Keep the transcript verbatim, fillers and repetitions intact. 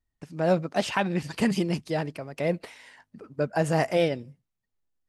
ما ببقاش حابب المكان هناك يعني كمكان، ب- ببقى زهقان.